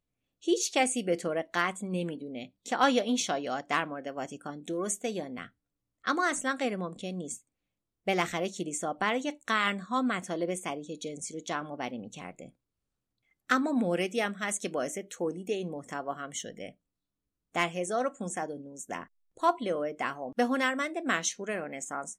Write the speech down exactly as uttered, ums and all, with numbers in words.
هیچ کسی به طور قطع نمیدونه که آیا این شایعات در مورد واتیکان درسته یا نه. اما اصلا غیر ممکن نیست. بالاخره کلیسا برای قرنها مطالب صریح جنسی رو جمع آوری می‌کرده. اما موردی هم هست که باعث تولید این محتوا هم شده. در هزار و پانصد و نوزده پاپ لئو دهم به هنرمند مشهور رنسانس